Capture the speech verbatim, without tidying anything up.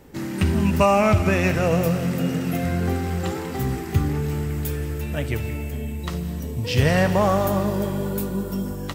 Barbados. Thank you. Jam on